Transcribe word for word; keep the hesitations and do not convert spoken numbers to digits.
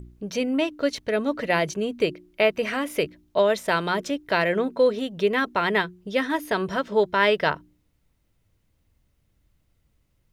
जिनमें कुछ प्रमुख राजनीतिक, ऐतिहासिक और सामाजिक कारणों को ही गिना पाना यहाँ संभव हो पाएगा।